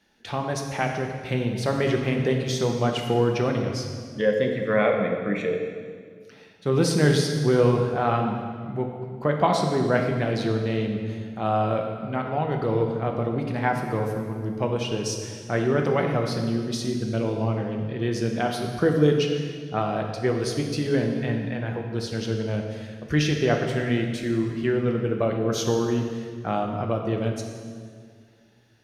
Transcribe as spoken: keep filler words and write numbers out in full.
Thomas Patrick Payne. Sergeant Major Payne, thank you so much for joining us. Yeah, thank you for having me. Appreciate it. So listeners will, um, will quite possibly recognize your name uh, not long ago, uh, about a week and a half ago from when we published this. Uh, you were at the White House and you received the Medal of Honor, and it is an absolute privilege uh, to be able to speak to you, and, and, and I hope listeners are going to appreciate the opportunity to hear a little bit about your story, um, about the events